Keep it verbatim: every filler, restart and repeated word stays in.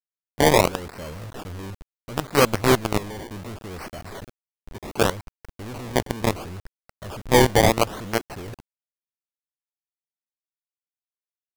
Hold on a second. Mm-hmm. Well, this is our behavior in this ridiculous fashion. It's false. So this is the condition. I suppose that I must submit to.